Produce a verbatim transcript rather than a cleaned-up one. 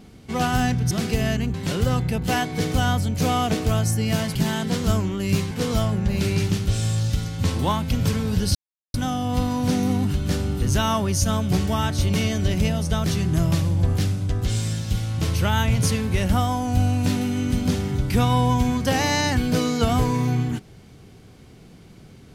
Right, but I'm getting a look up at the clouds and trot across the ice, kinda lonely below me. Walking through the snow, there's always someone watching in the hills, don't you know? Trying to get home, cold and